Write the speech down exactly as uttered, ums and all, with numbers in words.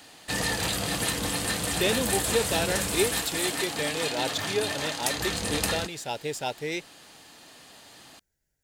તેનું મુખ્ય કારણ એ જ છે કે તેણે રાજકીય અને આર્થિક સ્થિરતાની સાથે સાથે